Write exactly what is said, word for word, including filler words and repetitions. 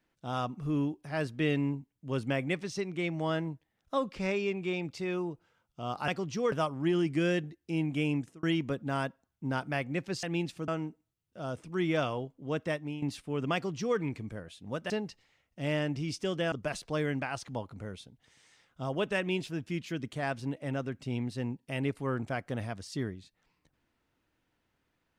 um, who has been, was magnificent in game one, okay in game two. Uh, Michael Jordan, I thought really good in game three, but not not magnificent. That means for the uh, three oh, what that means for the Michael Jordan comparison. What that isn't, and he's still down the best player in basketball comparison. Uh, what that means for the future of the Cavs and, and other teams, and, and if we're in fact going to have a series.